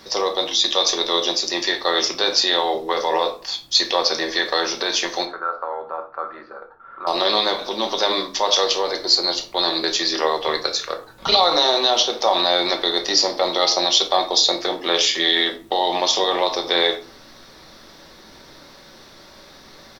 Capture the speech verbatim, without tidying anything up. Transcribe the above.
pentru situațiile de urgență din fiecare județ. Ei au evaluat situația din fiecare județ și în funcție de asta au dat avize. La noi nu, ne, nu putem face altceva decât să ne supunem deciziilor autorităților. Clar ne, ne așteptam, ne, ne pregătisem pentru asta, ne așteptam că o să se întâmple și o măsură luată de